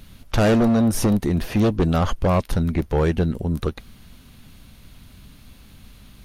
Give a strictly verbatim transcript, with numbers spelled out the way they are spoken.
Teilungen sind in vier benachbarten Gebäuden untergebracht.